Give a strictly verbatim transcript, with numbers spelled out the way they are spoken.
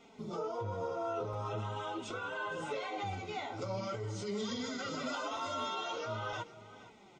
Oh, Lord, I'm trusting. Lord, it's in you.